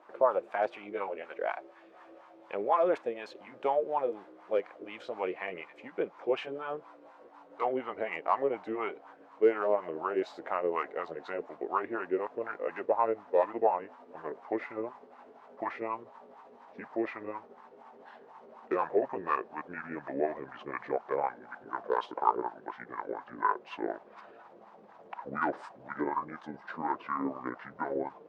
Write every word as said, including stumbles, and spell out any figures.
far, the faster you go when you're in the draft. And one other thing is you don't want to like leave somebody hanging. If you've been pushing them, don't leave them hanging. I'm going to do it later on in the race to kind of like as an example. But right here, I get up under, I get behind Bobby Labonte. I'm going to push him, push him, keep pushing him. And I'm hoping that with me being below him, he's going to jump down and we can go past the car ahead of him, but he didn't want to do that. So we go, we go underneath the truex here. We're going to keep going.